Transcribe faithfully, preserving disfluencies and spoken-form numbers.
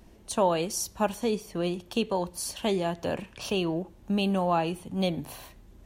toes, porthaethwy, cibots, rhaeadr, lliw, minoaidd, nymff.